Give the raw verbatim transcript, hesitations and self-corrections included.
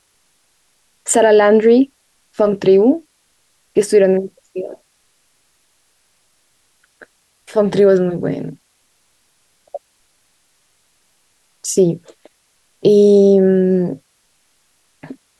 Sarah Landry, Funk Tribu, que estuvieron en el festival. Funk Tribu es muy bueno. Sí. Y mm,